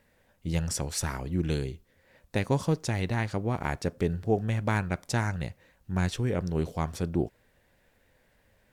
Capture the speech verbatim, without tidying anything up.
ยังสาวๆอยู่เลยแต่ก็เข้าใจได้ครับว่าอาจจะเป็นพวกแม่บ้านรับจ้างเนี่ยมาช่วยอำนวยความสะดวก